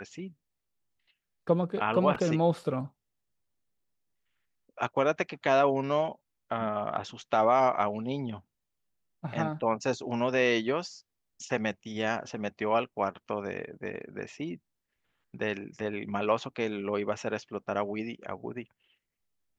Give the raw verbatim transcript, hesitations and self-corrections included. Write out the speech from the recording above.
Sí. ¿Cómo que, ¿cómo que el monstruo? Acuérdate que cada uno uh, asustaba a un niño. Ajá. Entonces uno de ellos se metía, se metió al cuarto de, de, de Sid, del, del maloso que lo iba a hacer explotar a Woody, a Woody.